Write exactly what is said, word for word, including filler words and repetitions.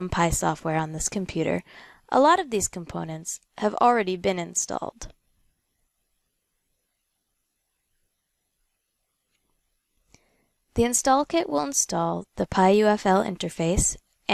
Pi software on this computer, a lot of these components have already been installed. The install kit will install the PyUFL interface